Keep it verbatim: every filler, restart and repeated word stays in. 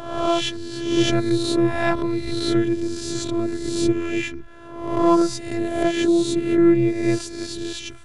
Methods are happily inserted in the system under consideration, promise and actual security against this mischief.